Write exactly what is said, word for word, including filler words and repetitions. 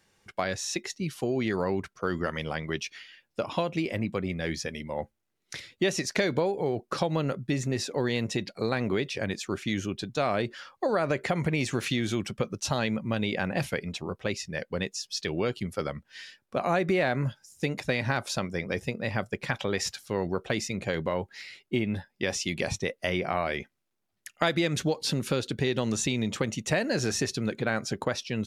by a sixty-four-year-old programming language that hardly anybody knows anymore. Yes, it's COBOL, or Common Business-Oriented Language, and its refusal to die, or rather companies' refusal to put the time, money, and effort into replacing it when it's still working for them. But I B M think they have something. They think they have the catalyst for replacing COBOL in, yes, you guessed it, A I. I B M's Watson first appeared on the scene in twenty ten as a system that could answer questions